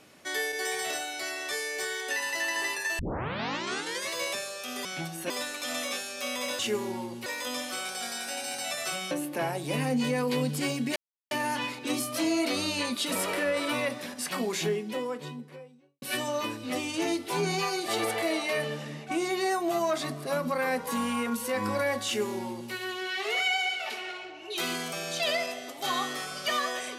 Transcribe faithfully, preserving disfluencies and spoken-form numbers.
Состояние у тебя истерическое. Скушай, доченька, яйцо диетическое. Или, может, обратимся к врачу.